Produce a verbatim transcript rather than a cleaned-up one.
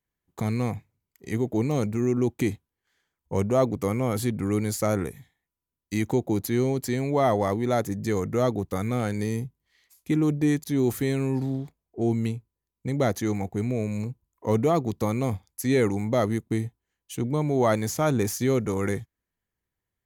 kan náà, ìkookò náà dúró lókè, ọ̀dọ́ àgùntàn náà sì dúró nísàlẹ̀. Ìkookò tí ó ti ń wá àwáwí láti jẹ ọ̀dọ́ àgùntàn náà ní, kí ló dé tí o fi ń rú omi nígbà tí o mọ̀ pé mò ń mu? Ọ̀dọ́ àgùntàn náà tí ẹ̀rù ń bà wí pé, ṣùgbọ́n mo wà nísàlẹ̀ sí ọ̀dọ̀ rẹ.